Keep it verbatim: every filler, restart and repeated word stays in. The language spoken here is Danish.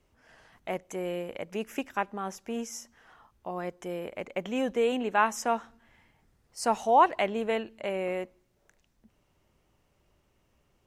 At, øh, at vi ikke fik ret meget at spise, og at, øh, at, at livet det egentlig var så, så hårdt alligevel. Øh,